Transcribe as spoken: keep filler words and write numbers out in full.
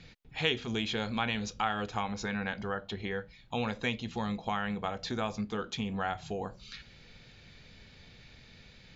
Hey Felicia, my name is Ira Thomas, Internet Director here. I want to thank you for inquiring about a two thousand thirteen RAV four.